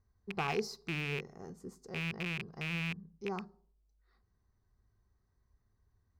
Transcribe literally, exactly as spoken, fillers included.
Beispiel. Es ist ein, ein, ein ja,